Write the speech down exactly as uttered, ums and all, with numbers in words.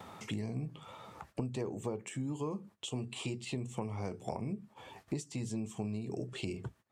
spielen und der Ouvertüre zum Käthchen von Heilbronn ist die Sinfonie Op.